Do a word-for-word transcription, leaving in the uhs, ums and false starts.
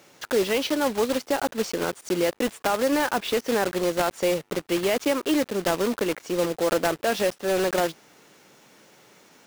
женщина в возрасте от восемнадцати лет, представленная общественной организацией, предприятием или трудовым коллективом города. Торжественное награждение